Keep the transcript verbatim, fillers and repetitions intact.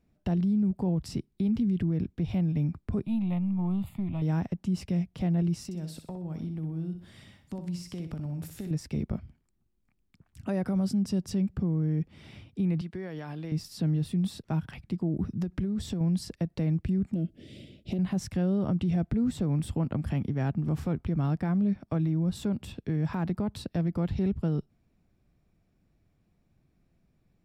der lige nu går til individuel behandling. På en eller anden måde føler jeg, at de skal kanaliseres over i noget, hvor vi skaber nogle fællesskaber. Og jeg kommer sådan til at tænke på øh, en af de bøger, jeg har læst, som jeg synes var rigtig god. The Blue Zones af Dan Buettner. Han har skrevet om de her Blue Zones rundt omkring i verden, hvor folk bliver meget gamle og lever sundt, øh, har det godt, er ved godt helbred.